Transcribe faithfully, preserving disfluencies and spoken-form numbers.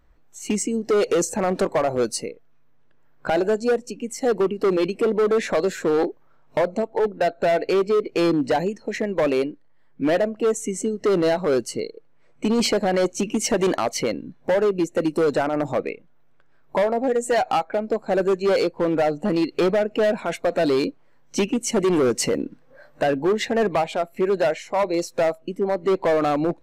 সিসিইউতে স্থানান্তর করা হয়েছে। খালেদা জিয়ার চিকিৎসায় গঠিত মেডিকেল বোর্ডের সদস্য অধ্যাপক doctor AZ M Zahid Hossain বলেন, ম্যাডামকে সিসিইউতে নেওয়া হয়েছে, তিনি সেখানে চিকিৎসাধীন আছেন, পরে বিস্তারিত জানানো হবে। করোনা ভাইরাসে আক্রান্ত খালেদা জিয়া এখন রাজধানীর এভার কেয়ার হাসপাতালে চিকিৎসাধীন রয়েছেন। তার গুলশানের বাসা ফিরোজার সব স্টাফ ইতিমধ্যে করোনা মুক্ত।